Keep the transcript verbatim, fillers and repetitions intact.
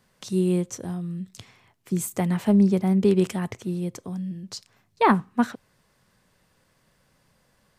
geht, ähm, wie es deiner Familie, deinem Baby gerade geht und ja, mach